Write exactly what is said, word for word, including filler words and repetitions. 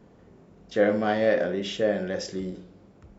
Jerimiah Alysia and Lesley